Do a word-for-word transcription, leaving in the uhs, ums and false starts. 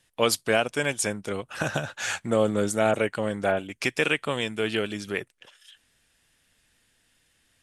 Hospedarte en el centro. No, no es nada recomendable. ¿Qué te recomiendo yo, Lisbeth?